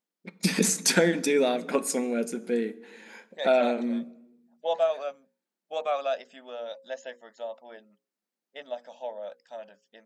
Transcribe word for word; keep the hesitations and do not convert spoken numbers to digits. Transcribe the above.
Just don't do that. I've got somewhere to be. Yeah, exactly. Um, what about um, what about like if you were, let's say for example, in in like a horror kind of in